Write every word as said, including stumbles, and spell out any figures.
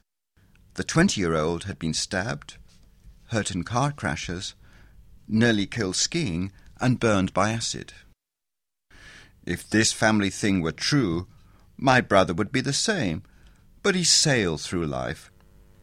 The twenty-year-old had been stabbed, hurt in car crashes, nearly killed skiing, and burned by acid. If this family thing were true, my brother would be the same, but he sailed through life.